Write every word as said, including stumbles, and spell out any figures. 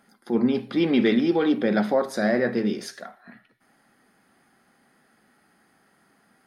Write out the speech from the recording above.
Fornì primi velivoli per la forza aerea tedesca.